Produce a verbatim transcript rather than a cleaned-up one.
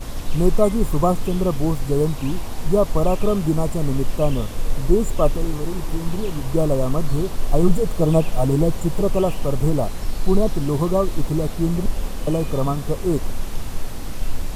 नेताजी सुभाषचंद्र बोस जयंती या पराक्रम दिनाच्या निमित्तानं देश पातळीवरील केंद्रीय विद्यालयामध्ये आयोजित करण्यात आलेल्या चित्रकला स्पर्धेला पुण्यात लोहगाव इथल्या केंद्रीय विद्यालय क्रमांक एक